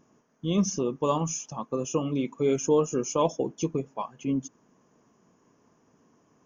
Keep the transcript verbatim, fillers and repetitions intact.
因此布朗史塔克的胜利可以说是稍后击溃法军。